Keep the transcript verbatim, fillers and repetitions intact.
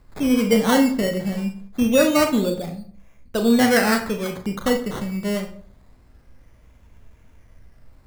He would have been unfair to him. He will love you again, but will never afterwards be quite the same boy.